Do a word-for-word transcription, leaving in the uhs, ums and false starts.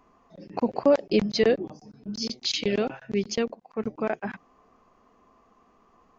kuko ibyo byiciro bijya gukorwa aha